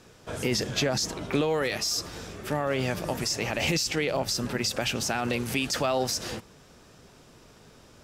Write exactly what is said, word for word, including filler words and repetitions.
is just glorious. Ferrari have obviously had a history of some pretty special sounding V twelves.